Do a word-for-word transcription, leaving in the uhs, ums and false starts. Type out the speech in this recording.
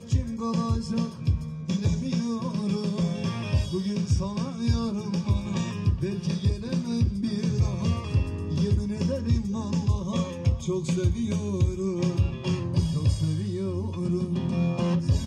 Kim kalacak bilemiyorum. Bugün sana yarın bana, belki gelemem bir daha. Yemin ederim Allah'a çok seviyorum, çok seviyorum.